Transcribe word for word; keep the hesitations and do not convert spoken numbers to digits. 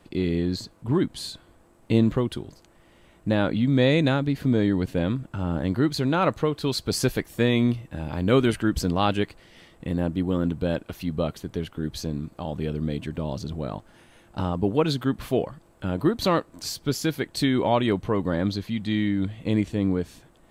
is groups in Pro Tools. Now, you may not be familiar with them, uh, and groups are not a Pro Tools specific thing. Uh, I know there's groups in Logic, and I'd be willing to bet a few bucks that there's groups in all the other major D A Ws as well. Uh, but what is a group for? Uh, groups aren't specific to audio programs. If you do anything with